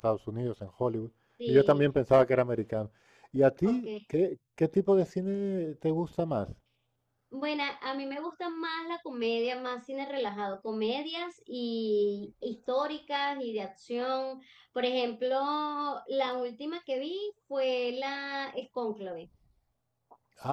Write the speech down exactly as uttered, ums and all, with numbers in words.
Estados Unidos, en Hollywood. Y yo también Sí, pensaba que era americano. ¿Y a ti, ok. qué, qué tipo de cine te gusta más? Bueno, a mí me gusta más la comedia, más cine relajado, comedias y históricas y de acción. Por ejemplo, la última que vi fue la Escónclave.